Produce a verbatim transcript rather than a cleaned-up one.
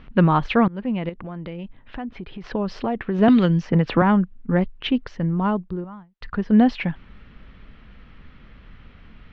The master, on looking at it one day, fancied he saw a slight resemblance in its round red cheeks and mild blue eyes to Clytemnestra.